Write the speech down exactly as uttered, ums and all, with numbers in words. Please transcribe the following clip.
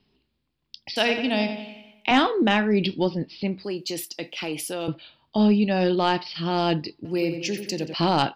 So, you know, our marriage wasn't simply just a case of, oh, you know, life's hard, we've drifted apart.